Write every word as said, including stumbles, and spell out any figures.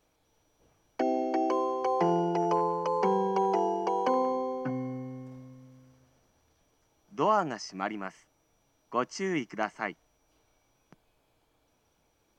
ドアが閉まります。ご注意ください。